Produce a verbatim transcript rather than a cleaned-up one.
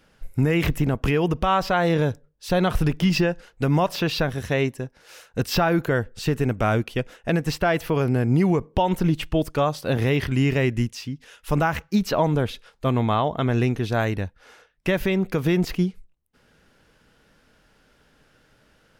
negentien april, de paaseieren zijn achter de kiezen, de matzes zijn gegeten, het suiker zit in het buikje en het is tijd voor een uh, nieuwe Pantelic podcast, een reguliere editie. Vandaag iets anders dan normaal aan mijn linkerzijde. Kevin Kavinski.